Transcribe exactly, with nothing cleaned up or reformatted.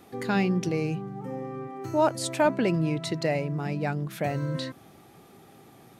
kindly, "What's troubling you today, my young friend?"